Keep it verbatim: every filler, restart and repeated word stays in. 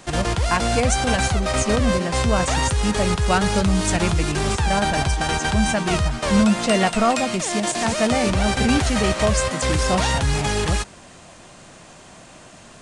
ha chiesto l'assoluzione della sua assistita in quanto non sarebbe dimostrata la sua responsabilità. Non c'è la prova che sia stata lei l'autrice dei post sui social network.